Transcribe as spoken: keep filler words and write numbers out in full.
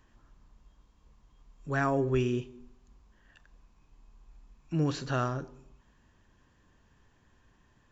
while we most